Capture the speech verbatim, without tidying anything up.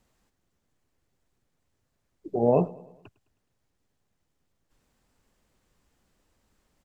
Ó,